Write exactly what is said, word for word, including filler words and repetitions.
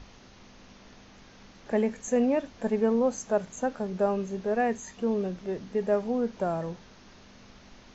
Коллекционер Травелос старца, когда он забирает скилл на бедовую тару.